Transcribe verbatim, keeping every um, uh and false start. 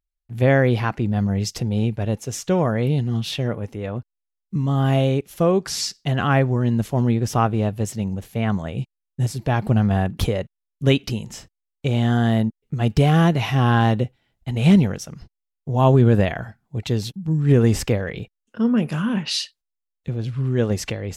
very happy memories to me, but it's a story and I'll share it with you. My folks and I were in the former Yugoslavia visiting with family. This is back when I'm a kid, late teens. And my dad had an aneurysm while we were there, which is really scary. Oh my gosh. It was really scary.